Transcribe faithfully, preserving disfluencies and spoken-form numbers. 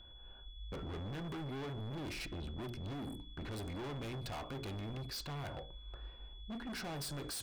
But remember, your niche is with you because of your main topic and unique style. You can try some